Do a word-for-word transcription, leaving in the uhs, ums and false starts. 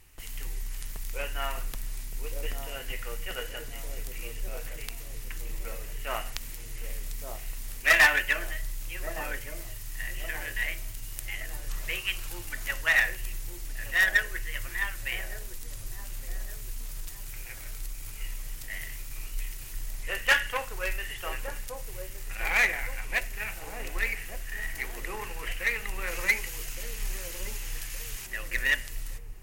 Well now, with Mister Nicotilus at Peter Berkeley, you wrote a song. Well, I was doing it. You well, wrote it. Uh, sure of that. And a big improvement to wear. I got over to have an album. Just talk away, Missus Thompson. Just talk away, Missus Thompson. Aye, I met that whole way. You were doing was staying away, right? They'll give it